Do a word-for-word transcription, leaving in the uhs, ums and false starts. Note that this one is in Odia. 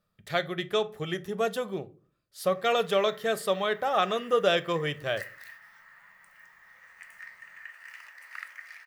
ପିଠାଗୁଡ଼ିକ ଫୁଲିଥିବା ଯୋଗୁଁ ସକାଳ ଜଳଖିଆ ସମୟଟା ଆନନ୍ଦଦାୟକ ହୋଇଥାଏ।